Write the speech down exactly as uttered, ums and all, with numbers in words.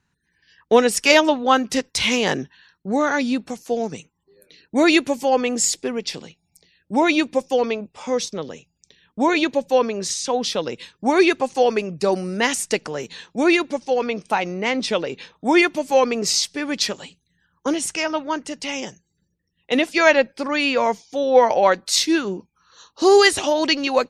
On a scale of one to ten, where are you performing? Where are you performing spiritually? Where are you performing personally? Where are you performing socially? Where are you performing domestically? Where are you performing financially? Where are you performing spiritually? On a scale of one to ten. And if you're at a three or four or two, who is holding you accountable